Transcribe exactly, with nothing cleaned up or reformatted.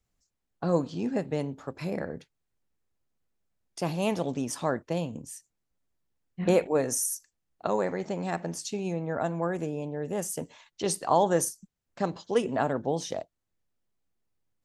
oh, you have been prepared to handle these hard things. Yeah. It was, oh, everything happens to you and you're unworthy and you're this, and just all this complete and utter bullshit.